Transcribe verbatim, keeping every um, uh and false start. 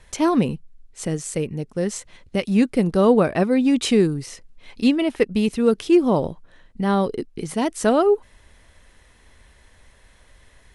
"Tell me," says Saint Nicholas, "that you can go wherever you choose, even if it be through a keyhole. Now, is that so?"